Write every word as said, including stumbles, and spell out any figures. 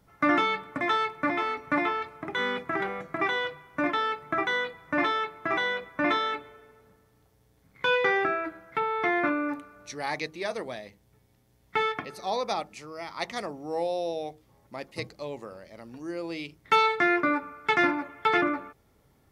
Drag it the other way. It's all about drag. I kind of roll my pick over, and I'm really